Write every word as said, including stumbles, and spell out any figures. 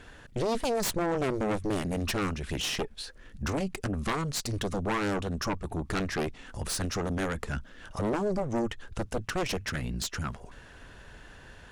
Leaving a small number of men in charge of his ships, Drake advanced into the wild and tropical country of Central America along the route that the treasure trains traveled.